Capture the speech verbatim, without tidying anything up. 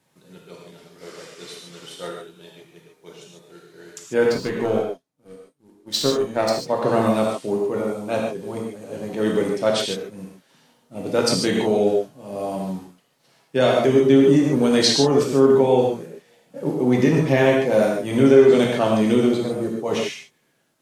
in a building on the road like this when they're started to maybe take a push in the third period? Yeah, it's a big goal. Uh, we certainly passed the puck around on that before we put it in the net, didn't we? I think everybody touched it. And, uh, but that's a big goal. Um, yeah, they, they, even when they scored the third goal, we didn't panic. Uh, you knew they were going to come. You knew there was going to be a push.